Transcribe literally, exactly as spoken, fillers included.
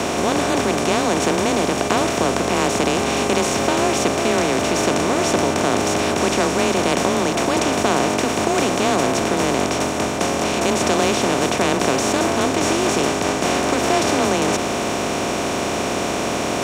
one hundred gallons a minute of outflow capacity, it is far superior to submersible pumps, which are rated at only twenty-five to forty gallons per minute. Installation of the Tramco sump pump is easy. Professionally installed